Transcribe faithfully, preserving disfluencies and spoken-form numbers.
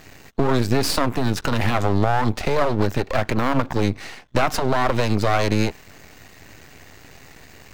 Or is this something that's going to have a long tail with it economically? That's a lot of anxiety